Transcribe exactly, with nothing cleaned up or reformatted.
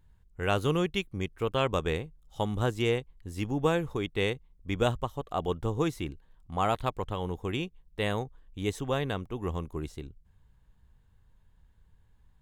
ৰাজনৈতিক মিত্ৰতাৰ বাবে সম্ভাজীয়ে জীৱুবাইৰ সৈতে বিবাহপাশত আবদ্ধ হৈছিল; মাৰাঠা প্ৰথা অনুসৰি তেওঁ য়েচুবাই নামটো গ্ৰহণ কৰিছিল।